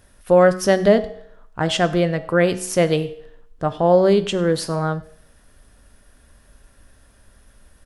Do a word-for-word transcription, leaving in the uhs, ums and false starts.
Fourth ended, I shall be in the great city, the holy Jerusalem.